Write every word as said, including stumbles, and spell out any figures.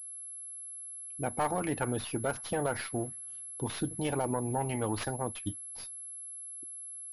La parole est à Monsieur Bastien Lachaud, pour soutenir l'amendement numéro cinquante-huit.